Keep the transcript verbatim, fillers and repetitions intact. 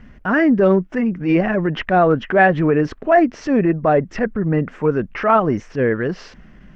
I don't think the average college graduate is quite suited by temperament for the trolley service.